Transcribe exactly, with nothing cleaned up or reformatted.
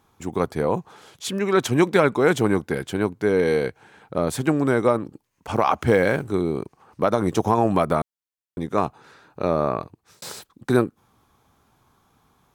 좋을 것 같아요. 십육 일날 저녁 때 할 거예요. 저녁 때. 저녁 때 어, 세종문화회관 바로 앞에 그 마당이 있죠. 광화문 마당. 그러니까 어, 그냥